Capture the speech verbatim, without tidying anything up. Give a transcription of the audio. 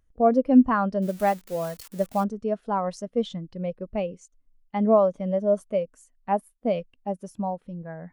Pour the compound on the breadboard with a quantity of flour sufficient to make a paste, and roll it in little sticks, as thick as the small finger.